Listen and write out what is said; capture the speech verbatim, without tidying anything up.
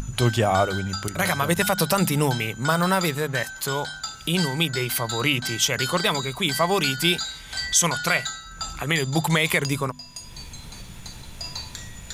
tutto chiaro, quindi poi... Raga, ma avete fatto tanti nomi, ma non avete detto i nomi dei favoriti. Cioè, ricordiamo che qui i favoriti sono tre. Almeno i bookmaker dicono